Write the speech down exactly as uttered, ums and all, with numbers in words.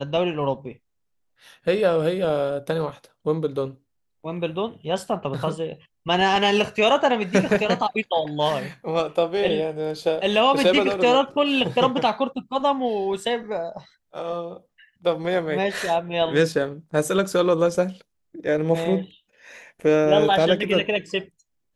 الدوري الاوروبي. هي هي تاني واحدة ويمبلدون. ويمبلدون يا اسطى، انت بتهزر. ما انا انا الاختيارات، انا مديك اختيارات عبيطه والله. ما طبيعي ال- يعني، مش ه- اللي هو مش هيبقى مديك دوري اختيارات، الأبطال. كل الاختيارات بتاع كرة القدم وسايب. اه. طب مية مية. ماشي يا عم يلا. ماشي يا عم، هسألك سؤال والله سهل يعني المفروض. ماشي. يلا فتعالى عشان انا كده كده. كده كسبت.